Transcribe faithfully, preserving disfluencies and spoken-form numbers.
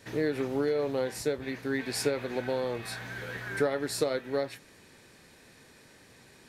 Here's a real nice seventy-three to seven Le Mans. Driver's side rush